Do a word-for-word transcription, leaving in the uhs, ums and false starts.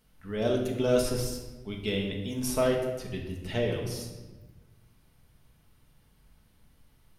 With reality glasses, we gain insight to the details.